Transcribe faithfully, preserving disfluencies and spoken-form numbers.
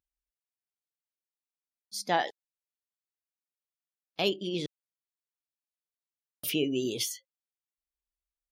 Start eight years, a few years.